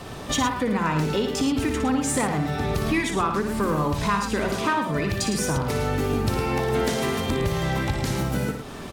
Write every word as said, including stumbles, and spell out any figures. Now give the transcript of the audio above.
Chapter nine, eighteen through twenty-seven. Here's Robert Furrow, pastor of Calvary, Tucson.